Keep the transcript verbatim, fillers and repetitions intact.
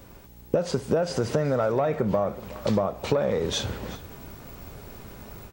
That's the, that's the thing that I like about, about plays.